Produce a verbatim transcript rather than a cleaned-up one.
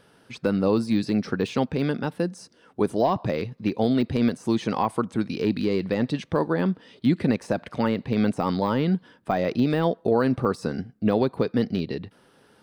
than those using traditional payment methods. With LawPay, the only payment solution offered through the A B A Advantage program, you can accept client payments online, via email, or in person. No equipment needed.